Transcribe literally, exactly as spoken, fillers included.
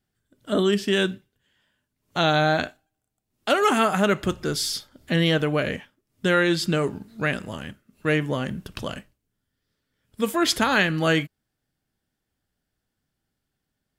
Alicia, uh, I don't know how, how to put this any other way. There is no rant line, rave line to play. For the first time, like,